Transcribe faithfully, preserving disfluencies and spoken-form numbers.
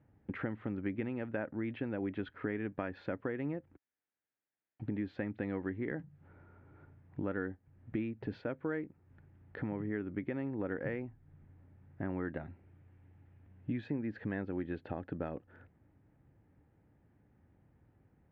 trim from the beginning of that region that we just created by separating it. We can do the same thing over here. Letter B to separate. Come over here to the beginning, letter A, and we're done. Using these commands that we just talked about,